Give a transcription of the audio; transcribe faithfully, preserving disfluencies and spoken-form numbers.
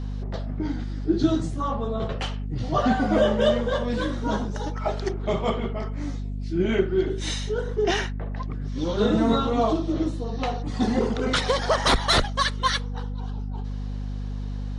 Çok слабо. Чего? Ну, я не могу.